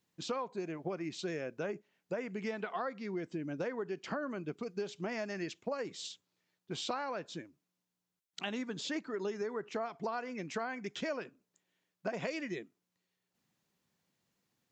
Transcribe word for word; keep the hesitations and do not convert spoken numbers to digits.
insulted at what he said. They, they began to argue with him, and they were determined to put this man in his place, to silence him. And even secretly, they were try, plotting and trying to kill him. They hated him.